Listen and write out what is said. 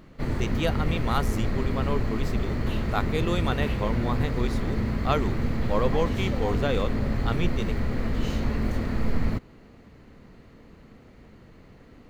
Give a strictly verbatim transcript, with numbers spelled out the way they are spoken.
তেতিয়া আমি মাছ যি পৰিমাণৰ ধৰিছিলোঁ তাকে লৈ মানে ঘৰমুৱাহে হৈছোঁ আৰু পৰৱৰ্তী পৰ্যায়ত আমি তেনে